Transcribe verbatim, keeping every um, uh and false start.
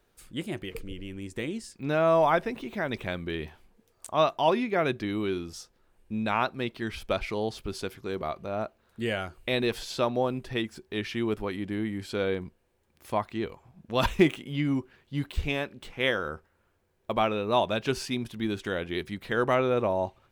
You can't be a comedian these days. No, I think you kind of can be. Uh, all you got to do is not make your special specifically about that. Yeah. And if someone takes issue with what you do, you say, fuck you. Like, you you can't care about it at all. That just seems to be the strategy. If you care about it at all,